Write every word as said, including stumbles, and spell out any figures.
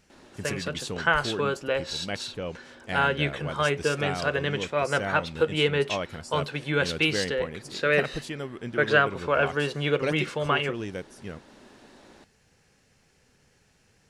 things such as so password lists. Mexico, and, uh, you can uh, hide the, the them inside an image file and then perhaps put the image kind of onto a U S B you know, stick. So if, you in a, for example, for whatever reason, you've got to reformat your... That's, you know,